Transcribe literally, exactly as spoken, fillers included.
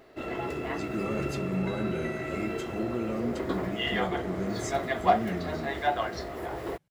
Sie gehört zur Gemeinde Het Hogeland und liegt in der Provinz Groningen.